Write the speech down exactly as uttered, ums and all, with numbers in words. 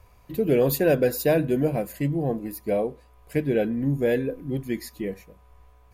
Les capitaux de l'ancienne abbatiale demeurent à Fribourg-en-Brisgau, près de la nouvelle Ludwigskirche.